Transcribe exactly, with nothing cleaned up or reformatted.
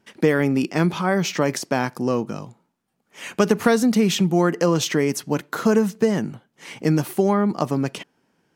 bearing the Empire Strikes Back logo. But the presentation board illustrates what could have been in the form of a mechanical